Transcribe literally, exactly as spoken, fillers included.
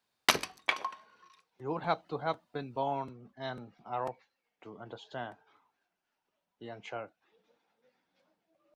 You would have to have been born an Arab to understand, he answered.